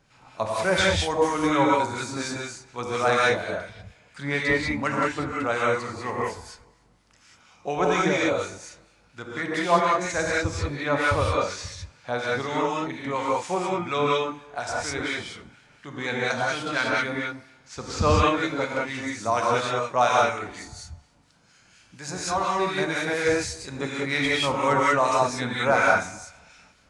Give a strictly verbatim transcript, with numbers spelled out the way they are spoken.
A fresh portfolio of businesses was arrived at, creating multiple drivers of growth. Over the years, the patriotic sense of India First has grown into a full-blown aspiration to be a national champion, subserving the country's larger priorities. This is not only manifest in the creation of world-class Indian brands,